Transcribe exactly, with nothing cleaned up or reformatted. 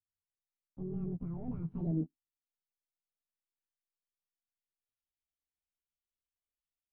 أنا متعودة على الحاجة دي.